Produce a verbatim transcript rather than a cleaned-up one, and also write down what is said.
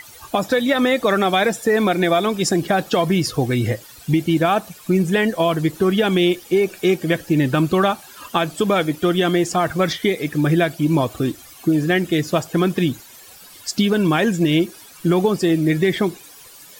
Australia में corona virus से मरने वालों की संख्या चौबीस हो गई है। बीती रात क्वींसलैंड और विक्टोरिया में एक एक व्यक्ति ने दम तोड़ा। आज सुबह विक्टोरिया में साठ वर्षीय एक महिला की मौत हुई। क्वींसलैंड के स्वास्थ्य मंत्री स्टीवन माइल्स ने लोगों से निर्देशों